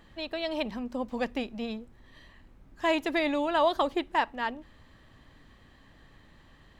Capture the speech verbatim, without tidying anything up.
นี่ก็ยังเห็นทำตัวปกติดีใครจะไปรู้แล้วว่าเขาคิดแบบนั้น